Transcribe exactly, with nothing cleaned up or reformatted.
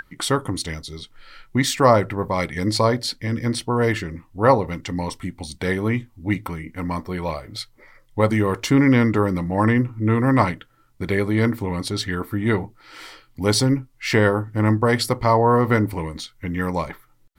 circumstances, we strive to provide insights and inspiration relevant to most people's daily, weekly, and monthly lives. Whether you're tuning in during the morning, noon, or night, the Daily Influence is here for you. Listen, share, and embrace the power of influence in your life.